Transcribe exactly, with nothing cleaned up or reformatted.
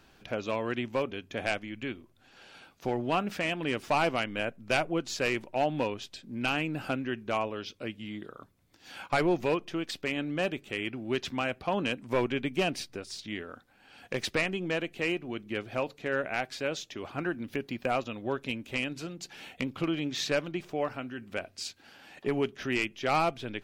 has already voted to have you do. For one family of five I met, that would save almost nine hundred dollars a year. I will vote to expand Medicaid, which my opponent voted against this year. Expanding Medicaid would give health care access to one hundred fifty thousand working Kansans, including seven thousand four hundred vets. It would create jobs and